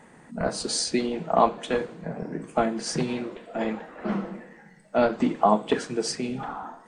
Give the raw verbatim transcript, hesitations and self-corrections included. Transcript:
as a scene object, and we define the scene, define uh, the objects in the scene,